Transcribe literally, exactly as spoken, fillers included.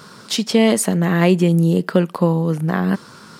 Určite sa nájde niekoľko z nás,